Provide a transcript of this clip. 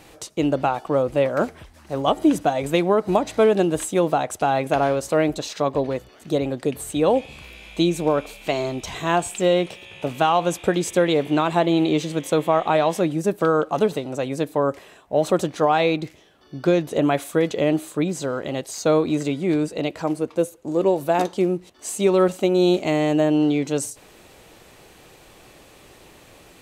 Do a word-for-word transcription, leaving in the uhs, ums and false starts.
in the back row there. I love these bags. They work much better than the Sealvax bags that I was starting to struggle with getting a good seal. These work fantastic. The valve is pretty sturdy. I've not had any issues with so far. I also use it for other things. I use it for all sorts of dried goods in my fridge and freezer, and it's so easy to use. And it comes with this little vacuum sealer thingy, and then you just